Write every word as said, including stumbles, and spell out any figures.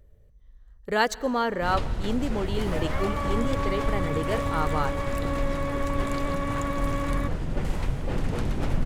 ராஜ்குமார் ராவ் இந்தி மொழியில் நடிக்கும் இந்திய திரைப்பட நடிகர் ஆவார்.